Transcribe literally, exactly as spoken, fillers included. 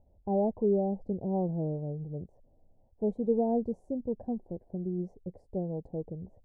I acquiesced in all her arrangements, for she derived a simple comfort from these external tokens.